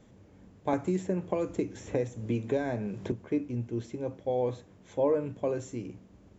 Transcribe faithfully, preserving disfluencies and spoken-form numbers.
Partisan politics has begun to creep into Singapore's foreign policy